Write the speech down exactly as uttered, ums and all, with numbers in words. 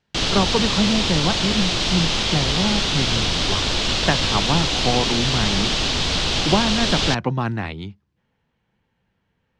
เราก็ไม่ค่อยแน่ใจว่าเอ๊ะมันมันแปลว่ายังไงวะแต่ถามว่าพอรู้ไหมว่าน่าจะแปลประมาณไหน